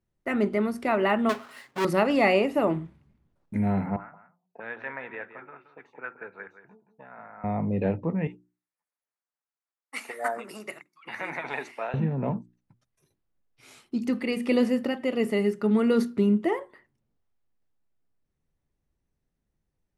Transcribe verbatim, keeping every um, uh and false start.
También tenemos que hablar, no, no sabía eso. Ajá. Entonces se me iría con los extraterrestres a mirar por ahí qué hay Mira. en el espacio, ¿no? ¿Y tú crees que los extraterrestres es como los pintan?